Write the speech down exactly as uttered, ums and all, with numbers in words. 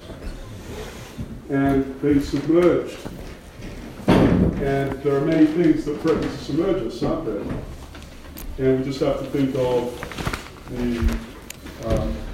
and they submerged. And there are many things that threaten to submerge us, aren't there? And we just have to think of the uh,